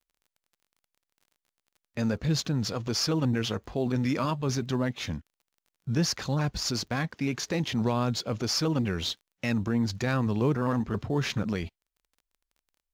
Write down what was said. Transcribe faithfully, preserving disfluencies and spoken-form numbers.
and the pistons of the cylinders are pulled in the opposite direction. This collapses back the extension rods of the cylinders, and brings down the loader arm proportionately.